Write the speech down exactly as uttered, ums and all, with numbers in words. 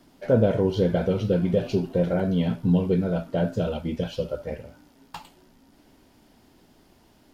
Es tracta de rosegadors de vida subterrània molt ben adaptats a la vida sota terra.